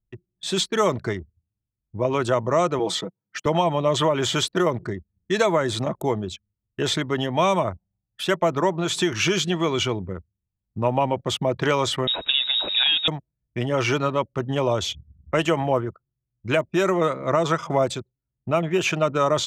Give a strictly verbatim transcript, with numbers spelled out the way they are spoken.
сестренкой». Володя обрадовался, что маму назвали сестренкой, и давай знакомить. Если бы не мама, все подробности их жизни выложил бы. Но мама посмотрела своим и неожиданно поднялась. «Пойдем, Мовик. Для первого раза хватит. Нам вещи надо расставить.